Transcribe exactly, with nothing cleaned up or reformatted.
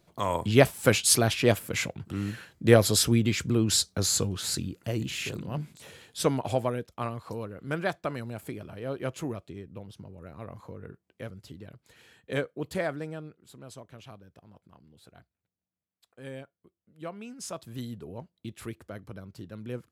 Ja. Jeffers slash Jefferson. Mm. Det är alltså Swedish Blues Association, va? Som har varit arrangörer. Men rätta mig om jag felar. Jag, jag tror att det är de som har varit arrangörer även tidigare. Eh, och tävlingen, som jag sa, kanske hade ett annat namn och sådär. Eh, jag minns att vi då i Trickbag på den tiden blev